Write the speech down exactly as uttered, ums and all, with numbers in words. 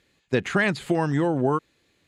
that transform your work